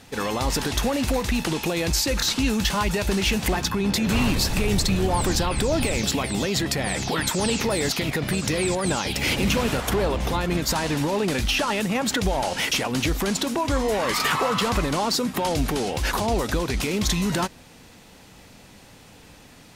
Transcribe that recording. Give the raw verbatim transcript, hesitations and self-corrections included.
It allows up to twenty-four people to play on six huge high-definition flat-screen T Vs. Games to You offers outdoor games like laser tag, where twenty players can compete day or night. Enjoy the thrill of climbing inside and rolling in a giant hamster ball. Challenge your friends to Booger Wars, or jump in an awesome foam pool. Call or go to games to you dot com.